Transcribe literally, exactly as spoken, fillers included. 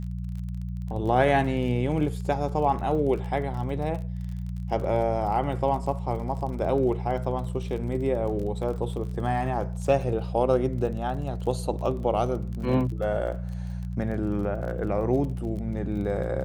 والله يعني يوم الافتتاح ده طبعا اول حاجه هعملها، هبقى عامل طبعا صفحه للمطعم ده. اول حاجه طبعا سوشيال ميديا او وسائل التواصل الاجتماعي يعني هتسهل الحوار ده جدا، يعني هتوصل اكبر عدد من امم ال من ال العروض ومن ال